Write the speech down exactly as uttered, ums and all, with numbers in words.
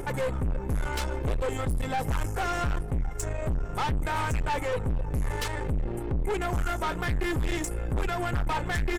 again. But you still a Santa. And done it again. We don't wanna bad make disease. We don't wanna bad make disease.